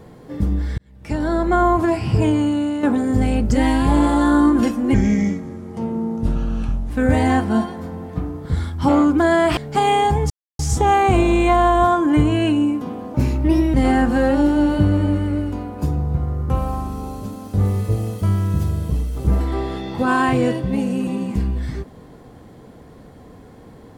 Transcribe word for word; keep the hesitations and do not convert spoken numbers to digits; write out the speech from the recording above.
Come over here and lay down with me forever. Hold my hand, say I'll leave me never. Quiet me.